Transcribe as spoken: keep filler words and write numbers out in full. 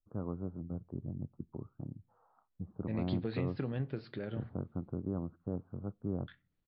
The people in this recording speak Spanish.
Lo que hago es invertir en equipos, en En equipos e instrumentos, instrumentos, claro. exacto. Entonces, digamos que esas actividades